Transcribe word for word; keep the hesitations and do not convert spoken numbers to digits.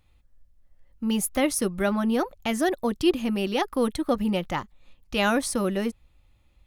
Mister Subramaniam এজন অতি ধেমেলীয়া কৌতুক অভিনেতা। তেওঁৰ শ্ব'লৈ